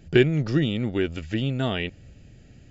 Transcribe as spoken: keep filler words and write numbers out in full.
Ben Green with V nine.